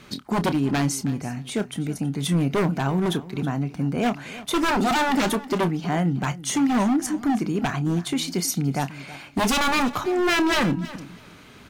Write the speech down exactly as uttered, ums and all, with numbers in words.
구들이 많습니다. 취업 준비생들 중에도 나홀로족들이 많을 텐데요. 최근 일 인 가족들을 위한 맞춤형 상품들이 많이 출시됐습니다. 예전에는 컵라면